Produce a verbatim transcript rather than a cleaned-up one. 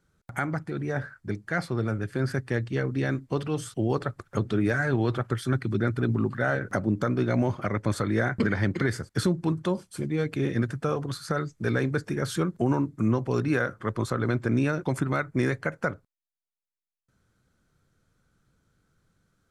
Ambas teorías del caso de las defensas, que aquí habrían otros u otras autoridades u otras personas que podrían estar involucradas, apuntando, digamos, a responsabilidad de las empresas. Es un punto, sería que en este estado procesal de la investigación uno no podría responsablemente ni confirmar ni descartar.